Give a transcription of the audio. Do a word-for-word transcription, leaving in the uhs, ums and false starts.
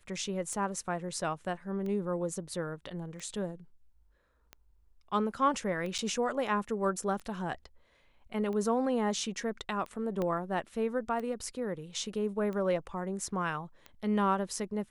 after she had satisfied herself that her maneuver was observed and understood. On the contrary, she shortly afterwards left a hut, and it was only as she tripped out from the door that, favored by the obscurity, she gave Waverley a parting smile and nod of significance.